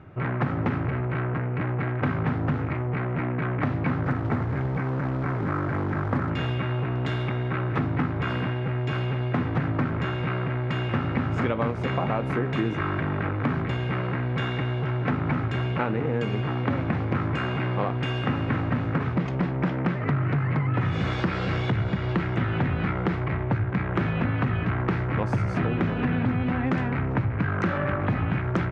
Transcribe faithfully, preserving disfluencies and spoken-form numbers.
Eles gravaram separado, certeza. Ah, nem é, né? Olha lá. Nossa, som.